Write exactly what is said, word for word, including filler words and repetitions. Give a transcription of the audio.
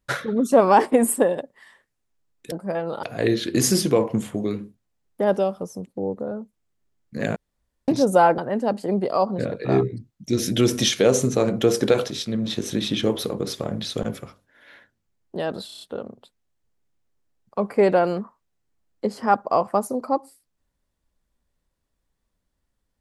komischerweise können. Ist es überhaupt ein Vogel? Ja, doch, ist ein Vogel. Ja, Ente ich, sagen. An Ente habe ich irgendwie auch nicht ja, gedacht. eben. Du hast, du hast die schwersten Sachen, du hast gedacht, ich nehme dich jetzt richtig hops, aber es war eigentlich so einfach. Ja, das stimmt. Okay, dann. Ich habe auch was im Kopf.